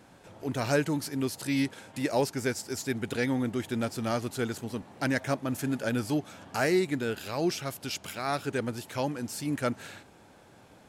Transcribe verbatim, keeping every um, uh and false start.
Unterhaltungsindustrie, die ausgesetzt ist den Bedrängungen durch den Nationalsozialismus. Und Anja Kampmann findet eine so eigene, rauschhafte Sprache, der man sich kaum entziehen kann.